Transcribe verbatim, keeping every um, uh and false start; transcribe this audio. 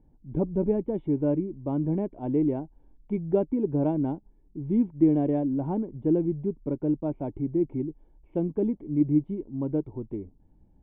धबधब्याच्या शेजारी बांधण्यात आलेल्या किग्गातील घरांना वीज देणाऱ्या लहान जलविद्युत प्रकल्पासाठी देखील संकलित निधीची मदत होते.